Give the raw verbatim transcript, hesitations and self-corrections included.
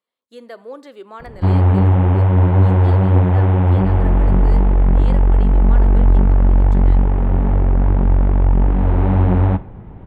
இந்த மூன்று விமான நிலையங்களில் இந்தியாவில் உள்ள முக்கிய நகரங்களுக்கு நேரப்படி விமானங்கள் இயக்கப்படுகின்றன.